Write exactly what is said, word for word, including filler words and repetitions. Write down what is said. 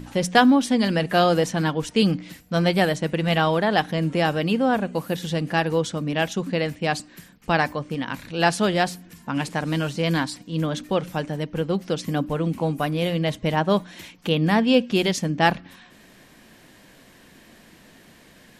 Estamos en el mercado de San Agustín, donde ya desde primera hora la gente ha venido a recoger sus encargos o mirar sugerencias para cocinar. Las ollas van a estar menos llenas y no es por falta de productos, sino por un compañero inesperado que nadie quiere sentar